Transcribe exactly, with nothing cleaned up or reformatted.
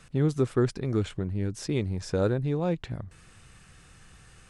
He was the first Englishman he had seen, he said, and he liked him.